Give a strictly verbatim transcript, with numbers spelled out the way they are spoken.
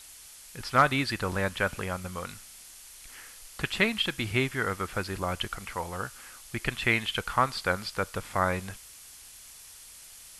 It's not easy to land gently on the moon. To change the behavior of a fuzzy logic controller, we can change the constants that define